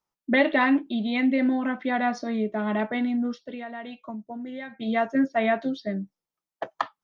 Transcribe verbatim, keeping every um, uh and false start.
Bertan, hirien demografia-arazoei eta garapen industrialari konponbideak bilatzen saiatu zen.